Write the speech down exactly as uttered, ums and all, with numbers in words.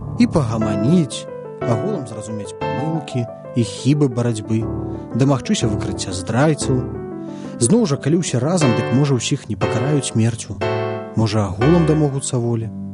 і пагаманіць, агулам зразумець памылкі і хібы барацьбы, дамагчыся выкрыцця здрайцаў. Зноў жа, калі ўсе разам, дык можа ўсіх не пакараюць смерцю. Можа, агулам дамогуцца волі.